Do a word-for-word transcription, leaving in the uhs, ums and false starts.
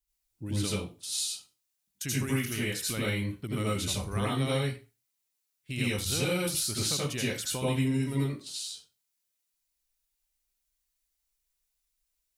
Results. To briefly explain the modus operandi, he observes the subject's body movements,